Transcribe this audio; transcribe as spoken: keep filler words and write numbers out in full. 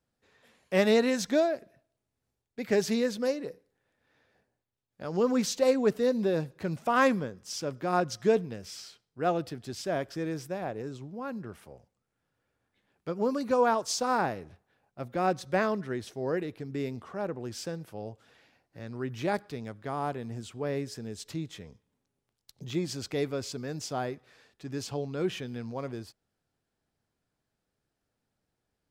And it is good because He has made it. And when we stay within the confinements of God's goodness relative to sex, it is that. It is wonderful. But when we go outside of God's boundaries for it, it can be incredibly sinful and rejecting of God and His ways and His teaching. Jesus gave us some insight to this whole notion in one of His